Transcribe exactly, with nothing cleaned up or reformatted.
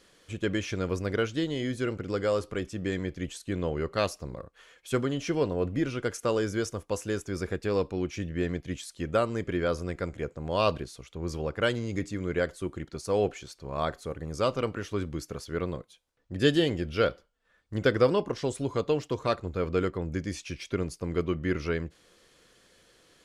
Получить обещанное вознаграждение, юзерам предлагалось пройти биометрический Know Your Customer. Все бы ничего, но вот биржа, как стало известно впоследствии, захотела получить биометрические данные, привязанные к конкретному адресу, что вызвало крайне негативную реакцию криптосообщества, а акцию организаторам пришлось быстро свернуть. Где деньги, Джет? Не так давно прошел слух о том, что хакнутая в далеком две тысячи четырнадцатом году биржа эм ти